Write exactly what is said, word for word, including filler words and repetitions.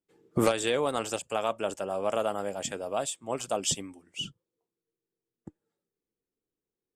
Vegeu en els desplegables de la barra de navegació de baix molts dels símbols.